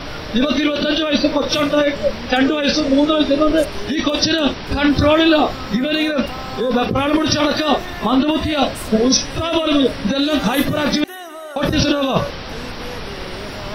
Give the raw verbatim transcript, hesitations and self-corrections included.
ഇരുപത്തി ഇരുപത്തഞ്ച് വയസ്സ് കൊച്ചുണ്ടായിട്ട് രണ്ടു വയസ്സ് മൂന്ന് വയസ്സ് ഈ കൊച്ചിന് കൺട്രോളില്ല. ഇവരിങ്ങനെ പ്രാണം പിടിച്ച് നടക്കുക, മന്ദബുദ്ധിയ, ഉസ്താ പറഞ്ഞു ഇതെല്ലാം ഹൈപ്പർ ആക്റ്റീവ് ഓട്ടിസം രോഗം.